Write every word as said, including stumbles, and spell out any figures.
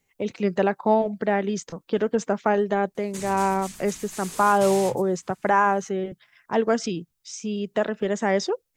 el cliente la compra, listo, quiero que esta falda tenga este estampado o esta frase, algo así. ¿Si te refieres a eso?